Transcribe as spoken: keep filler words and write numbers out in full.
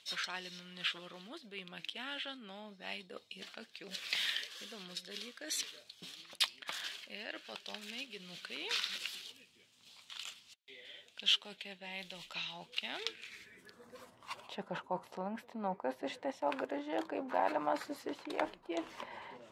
pašalinam nešvarumus bei makiažą nuo veido ir akių. Įdomus dalykas. Ir po to mėginukai. Kažkokia veido kaukė. Čia kažkoks lankstinukas iš tiesiog gražiai, kaip galima susisiekti.